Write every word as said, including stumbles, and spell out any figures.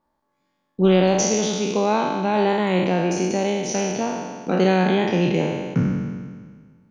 Gure ardatz filosofikoa da lana eta bizitzaren zaintza bateragarriak egitea.